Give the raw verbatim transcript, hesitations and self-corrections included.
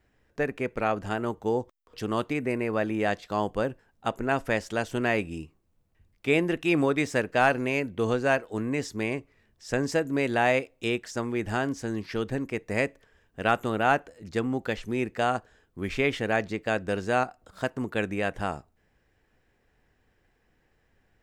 उत्तर के प्रावधानों को चुनौती देने वाली याचिकाओं पर अपना फैसला सुनाएगी। केंद्र की मोदी सरकार ने दो हज़ार उन्नीस में संसद में लाए एक संविधान संशोधन के तहत रातों रात जम्मू कश्मीर का विशेष राज्य का दर्जा खत्म कर दिया था।